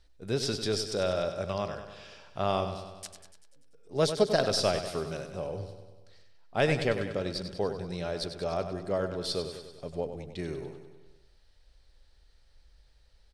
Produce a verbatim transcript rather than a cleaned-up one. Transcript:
This is just uh, an honor. Um, let's put that aside for a minute, though. I think everybody's important in the eyes of God, regardless of, of what we do.